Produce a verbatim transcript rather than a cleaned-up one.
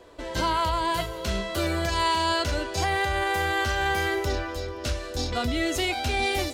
Hot, grab a pen. The music